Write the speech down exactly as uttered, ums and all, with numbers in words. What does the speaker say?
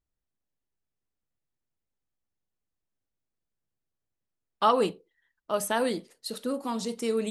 Ah oui, oh ça oui, surtout quand j'étais au lycée.